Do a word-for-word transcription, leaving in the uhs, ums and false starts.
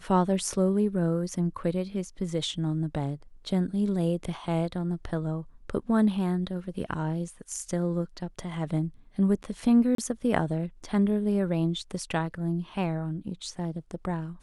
Father slowly rose and quitted his position on the bed, gently laid the head on the pillow, put one hand over the eyes that still looked up to heaven, and with the fingers of the other tenderly arranged the straggling hair on each side of the brow.